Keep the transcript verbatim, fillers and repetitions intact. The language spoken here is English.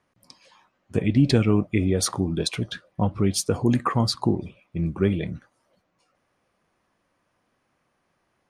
The Iditarod Area School District operates the Holy Cross School in Grayling.